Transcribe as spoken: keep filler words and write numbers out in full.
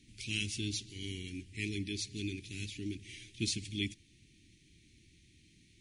classes on handling discipline in the classroom, and specifically